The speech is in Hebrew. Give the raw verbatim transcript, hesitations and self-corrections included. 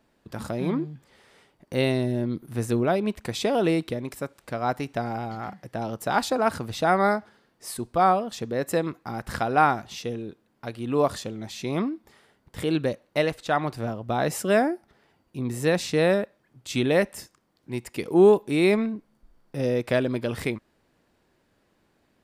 את החיים. וזה אולי מתקשר לי, כי אני קצת קראתי את ההרצאה שלך, ושמה סופר שבעצם ההתחלה של הגילוח של נשים, התחיל ב-אלף תשע מאות וארבע עשרה, עם זה שג'ילט נתקעו עם אה, כאלה מגלחים.